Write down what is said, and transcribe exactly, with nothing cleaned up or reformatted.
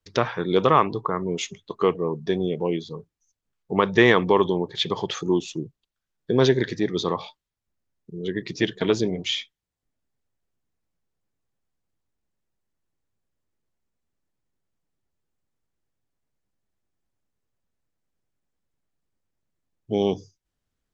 مرتاح، الإدارة عندكم يا عم مش مستقرة والدنيا بايظة، وماديا برضه ما كانش بياخد فلوس، وفي مشاكل كتير بصراحة، مشاكل كتير كان لازم يمشي. مم.